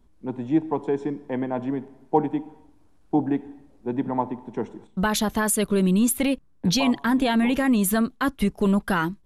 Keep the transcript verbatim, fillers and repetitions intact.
në të gjithë procesin e menaxhimit politik, publik dhe diplomatik të çështjes. Basha tha se kryeministri gjen anti-amerikanizëm aty ku nuk ka.